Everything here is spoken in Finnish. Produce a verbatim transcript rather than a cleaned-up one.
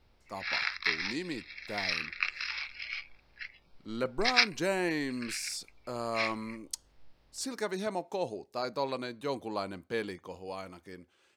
tapahtuu. Nimittäin LeBron James, ähm, sillä kävi hemo kohu, tai tollanen jonkunlainen pelikohu ainakin,